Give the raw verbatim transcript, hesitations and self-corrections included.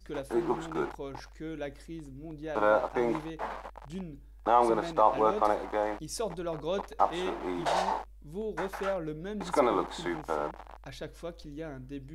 que la fin du monde est proche, que la crise mondiale va arriver d'une semaine à l'autre, ils sortent de leur grotte et ils vont vous refaire le même discours qu'ils vous font à chaque fois qu'il y a un début